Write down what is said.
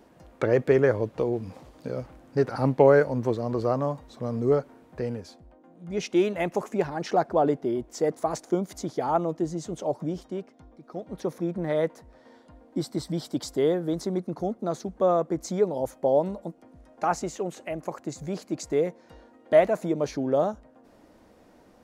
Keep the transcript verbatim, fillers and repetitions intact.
Drei Bälle hat da oben. Ja. Nicht ein Ball und was anderes auch noch, sondern nur Tennis. Wir stehen einfach für Handschlagqualität seit fast fünfzig Jahren und das ist uns auch wichtig. Die Kundenzufriedenheit ist das Wichtigste. Wenn Sie mit dem Kunden eine super Beziehung aufbauen, und das ist uns einfach das Wichtigste bei der Firma Schuler.